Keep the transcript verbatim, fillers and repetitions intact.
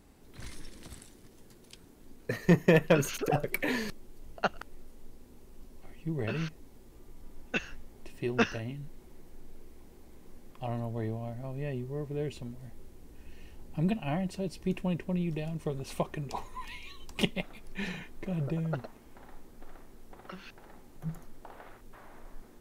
I'm stuck. Are you ready to feel the pain? I don't know where you are. Oh yeah, you were over there somewhere. I'm gonna Ironside Speed twenty twenty you down from this fucking doorway. Okay. God damn.